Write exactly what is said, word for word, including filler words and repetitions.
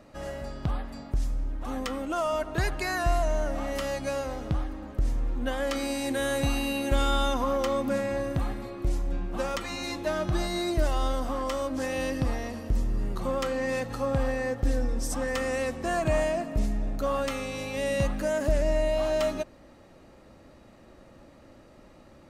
लौट के आएगा नई नई राहों में, दबी दबी राहों में, खोए खोए दिल से तेरे कोई ये कहे